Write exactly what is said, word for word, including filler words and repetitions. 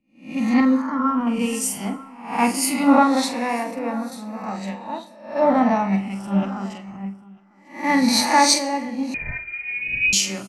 İddiğimiz tamamen değilse ertesi gün bambaşka bir hayata uyanmak zorunda kalacaklar. Oradan devam etmek zorunda kalacaklar. Yani dijital şeyler dediğimiz değişiyor.